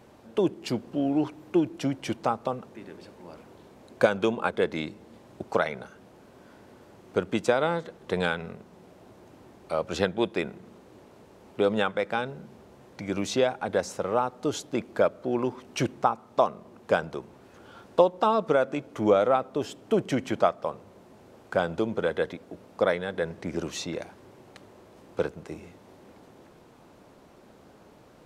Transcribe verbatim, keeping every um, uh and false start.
tujuh puluh tujuh juta ton tidak bisa keluar. Gandum ada di Ukraina. Berbicara dengan uh, Presiden Putin, beliau menyampaikan di Rusia ada seratus tiga puluh juta ton gandum. Total berarti dua ratus tujuh juta ton gandum berada di Ukraina dan di Rusia. Berhenti.